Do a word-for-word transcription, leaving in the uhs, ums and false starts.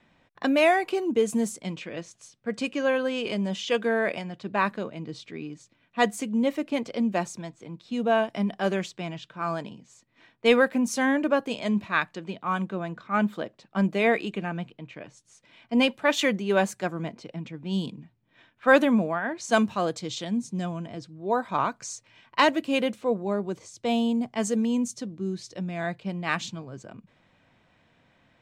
American business interests, particularly in the sugar and the tobacco industries, had significant investments in Cuba and other Spanish colonies. They were concerned about the impact of the ongoing conflict on their economic interests, and they pressured the U S government to intervene. Furthermore, some politicians, known as war hawks, advocated for war with Spain as a means to boost American nationalism.